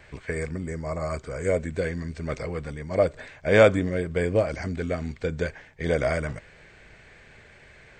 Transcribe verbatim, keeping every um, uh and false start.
الخير من الإمارات، وأيادي دائما مثل ما تعودنا الإمارات أيادي بيضاء الحمد لله ممتدة إلى العالم.